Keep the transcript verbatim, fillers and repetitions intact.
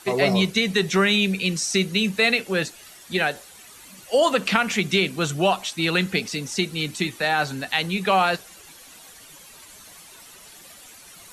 Oh, wow. And you did the Dream in Sydney. Then it was, you know, all the country did was watch the Olympics in Sydney in two thousand, and you guys